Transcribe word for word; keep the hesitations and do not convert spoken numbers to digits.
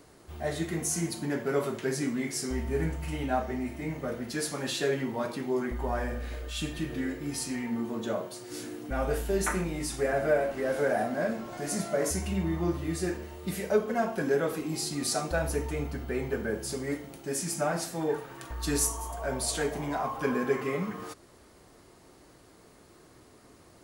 As you can see, it's been a bit of a busy week, so we didn't clean up anything, but we just want to show you what you will require should you do E C removal jobs. Now the first thing is we have a we have a hammer. This is basically, we will use it if you open up the lid of the E C U. Sometimes they tend to bend a bit, so we this is nice for just um, straightening up the lid again.